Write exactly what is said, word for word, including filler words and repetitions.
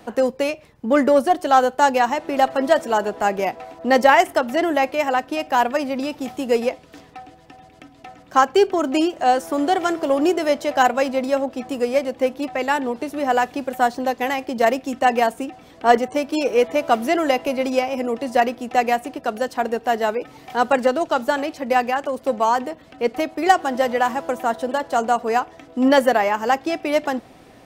ਤੇ ਉੱਤੇ बुलडोजर चला दिता गया है, पीड़ा पंजा चला दिता गया है। नाजायज़ कब्जे नूं लैके हालांकि ये कार्रवाई जिहड़ी है कीती गई है। खातीपुर दी सुंदरवन कलोनी दे विच कार्रवाई जिहड़ी है वो कीती गई है, जिथे कि पहला नोटिस भी हालांकि प्रशासन का कहना है कि जारी किया गया सी, जिथे कि इत्थे कब्जे नूं लैके जिहड़ी है यह नोटिस जारी किया गया सी कि कब्जा छड्ड दिता जावे, पर जदों कब्जा नहीं छड्डिया गया तो उस तो बाद इत्थे पीड़ा पंजा जिहड़ा है प्रशासन का चलदा होया नज़र आया। हालांकि ये पीड़े पंज